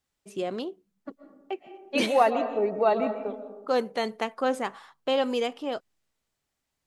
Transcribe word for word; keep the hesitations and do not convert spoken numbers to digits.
Sí, a mí, Igualito, igualito. con tanta cosa. Pero mira que